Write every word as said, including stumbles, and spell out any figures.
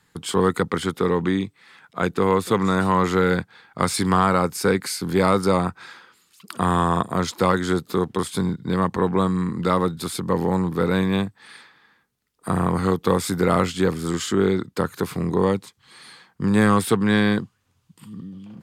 človeka, prečo to robí, aj toho osobného, že asi má rád sex viac a, a až tak, že to proste nemá problém dávať do seba von verejne, ale ho to asi dráždi a vzrušuje takto fungovať. Mne osobne